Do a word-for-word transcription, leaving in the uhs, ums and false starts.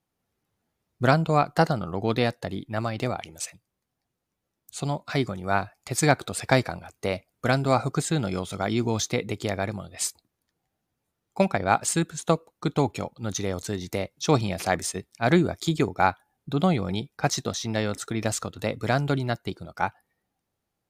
ブランドはただのロゴであったり名前ではありません。その背後には哲学と世界観があって、ブランドは複数の要素が融合して出来上がるものです。今回はスープストック東京の事例を通じて、商品やサービス、あるいは企業がどのように価値と信頼を作り出すことでブランドになっていくのか、